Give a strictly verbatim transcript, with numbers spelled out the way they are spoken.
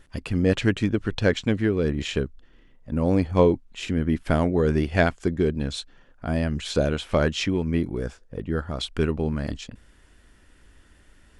I commit her to the protection of your ladyship, and only hope she may be found worthy half the goodness I am satisfied she will meet with at your hospitable mansion.